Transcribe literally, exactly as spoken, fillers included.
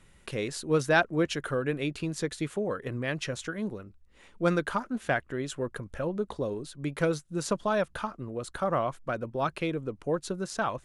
case was that which occurred in eighteen sixty-four in Manchester, England, when the cotton factories were compelled to close because the supply of cotton was cut off by the blockade of the ports of the South